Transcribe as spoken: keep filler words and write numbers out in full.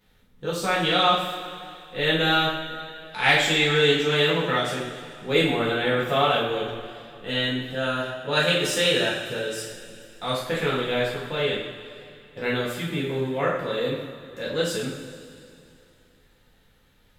He'll sign you off, and uh, I actually really enjoy Animal Crossing way more than I ever thought I would. And, uh, well, I hate to say that because I was picking on the guys for playing. And I know a few people who are playing that listen.